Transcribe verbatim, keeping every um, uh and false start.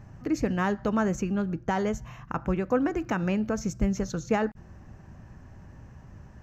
nutricional, toma de signos vitales, apoyo con medicamento, asistencia social,